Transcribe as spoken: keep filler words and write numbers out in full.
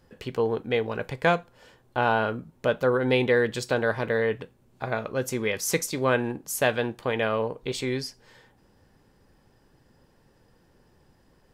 people may want to pick up. Um, but the remainder, just under one hundred, uh, let's see, we have sixty-one seven point oh issues.